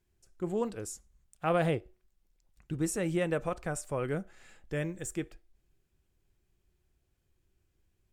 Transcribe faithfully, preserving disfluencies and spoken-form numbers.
gewohnt ist. Aber hey, du bist ja hier in der Podcast-Folge, denn es gibt